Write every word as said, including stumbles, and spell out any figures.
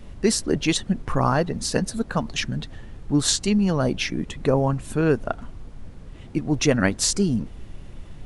This legitimate pride and sense of accomplishment will stimulate you to go on further. It will generate steam.